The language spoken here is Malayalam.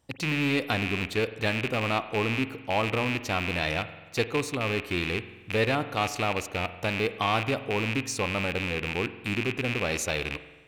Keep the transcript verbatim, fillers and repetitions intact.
അർജന്റീനയെ അനുഗമിച്ച് രണ്ട് തവണ ഒളിമ്പിക് ഓൾറൗണ്ട് ചാമ്പ്യനായ ചെക്കോസ്ലോവാക്യയിലെ വെരാ കാസ്ലാവസ്ക തൻ്റെ ആദ്യ ഒളിമ്പിക് സ്വർണ്ണ മെഡൽ നേടുമ്പോൾ ഇരുപത്തിരണ്ട് വയസ്സായിരുന്നു.